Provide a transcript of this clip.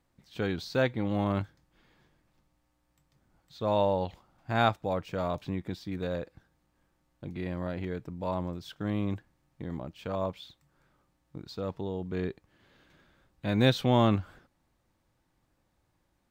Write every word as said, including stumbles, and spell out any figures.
show you the second one. It's all half bar chops, and you can see that again right here at the bottom of the screen. Here are my chops. Move this up a little bit. And this one,